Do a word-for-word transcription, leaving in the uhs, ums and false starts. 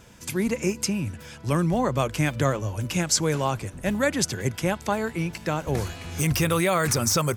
three to eighteen. Learn more about Camp Dartlow and Camp Sway Locken and register at campfire inc dot org. In Kendall Yards on Summit